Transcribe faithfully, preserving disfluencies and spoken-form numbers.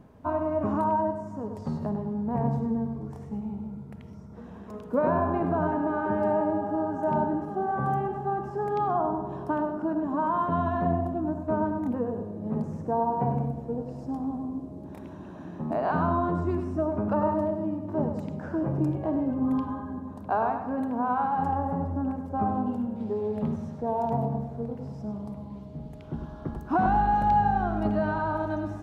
I did hide such unimaginable things. Grab me by my ankles, I've been flying for too long. I couldn't hide from the thunder in a sky full of song. And I want you so badly, but you could be anyone. I couldn't hide from the thunder in a sky full of song. Hold me down.